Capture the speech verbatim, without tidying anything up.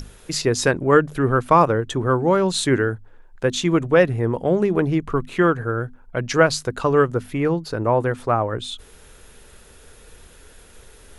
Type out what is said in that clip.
Alicia sent word through her father to her royal suitor that she would wed him only when he procured her a dress the color of the fields and all their flowers.